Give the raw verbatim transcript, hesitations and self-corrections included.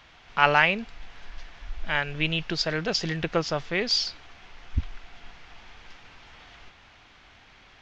align, and we need to select the cylindrical surface.